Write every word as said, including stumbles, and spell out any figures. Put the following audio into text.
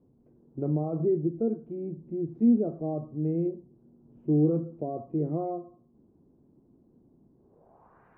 नमाज वितर की तीसरी रकात में सूरत फातिहा